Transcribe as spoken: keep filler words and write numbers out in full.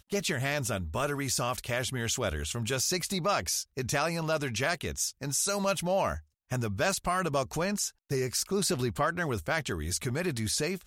Get your hands on buttery soft cashmere sweaters from just sixty bucks, Italian leather jackets, and so much more. And the best part about Quince, they exclusively partner with factories committed to safe,